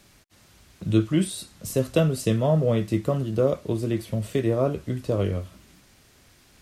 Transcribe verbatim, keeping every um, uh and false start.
De plus, certains de ses membres ont été candidats aux élections fédérales ultérieures.